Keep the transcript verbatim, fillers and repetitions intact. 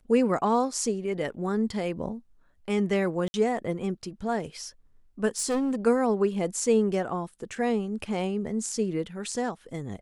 We were all seated at one table, and there was yet an empty place. But soon the girl we had seen get off the train came and seated herself in it.